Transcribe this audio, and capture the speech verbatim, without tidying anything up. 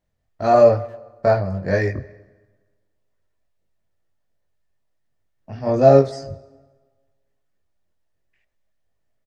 اه فاهمك ايوه. هو ده بس.